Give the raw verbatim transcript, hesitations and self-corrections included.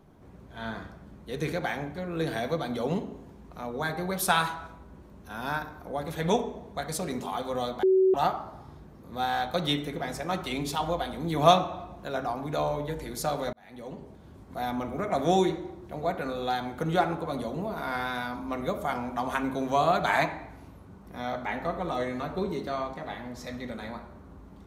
À, vậy thì các bạn cứ liên hệ với bạn Dũng à, qua cái website, à, qua cái Facebook, qua cái số điện thoại vừa rồi bạn đó. Và có dịp thì các bạn sẽ nói chuyện sâu với bạn Dũng nhiều hơn. Đây là đoạn video giới thiệu sơ về bạn Dũng. Và mình cũng rất là vui trong quá trình làm kinh doanh của bạn Dũng, à, mình góp phần đồng hành cùng với bạn. À, bạn có cái lời nói cuối gì cho các bạn xem chương trình này không ạ?